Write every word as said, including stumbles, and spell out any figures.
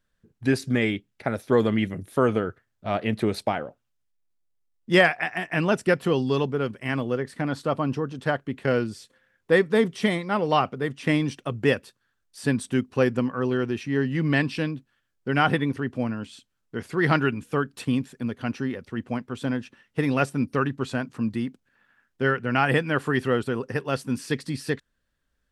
this may kind of throw them even further uh, into a spiral. Yeah, and let's get to a little bit of analytics kind of stuff on Georgia Tech, because they've they've changed, not a lot, but they've changed a bit since Duke played them earlier this year. You mentioned they're not hitting three-pointers. They're three hundred thirteenth in the country at three-point percentage, hitting less than thirty percent from deep. They're they're not hitting their free throws. They hit less than sixty-six